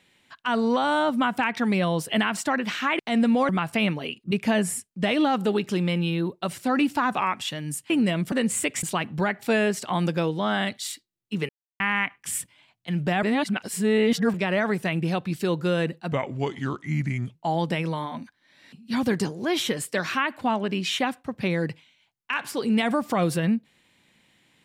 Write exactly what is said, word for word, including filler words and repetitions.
I love my Factor meals, and I've started hiding and the more my family because they love the weekly menu of thirty-five options, eating them for then six like breakfast, on-the-go lunch, even snacks, and beverage. We've got everything to help you feel good about what you're eating all day long. Y'all, they're delicious. They're high quality, chef prepared, absolutely never frozen.